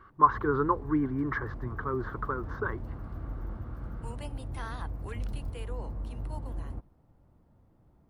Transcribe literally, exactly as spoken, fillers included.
Musculars are not really interested in clothes for clothes' sake. 오백 미터 앞 올림픽대로 김포공항.